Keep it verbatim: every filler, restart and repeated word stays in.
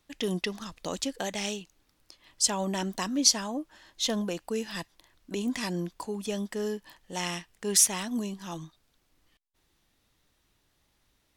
trường trung học tổ chức ở đây. Sau năm tám mươi sáu, sân bị quy hoạch biến thành khu dân cư là cư xá Nguyên Hồng.